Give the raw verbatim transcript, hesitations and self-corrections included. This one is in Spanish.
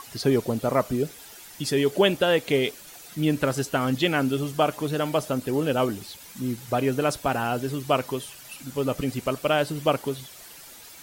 Entonces se dio cuenta rápido y se dio cuenta de que mientras estaban llenando esos barcos eran bastante vulnerables y varias de las paradas de esos barcos, pues la principal parada de esos barcos